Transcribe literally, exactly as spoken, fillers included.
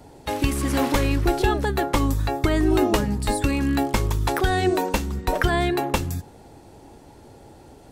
This is a way we jump in the pool when we want to swim. Climb, climb.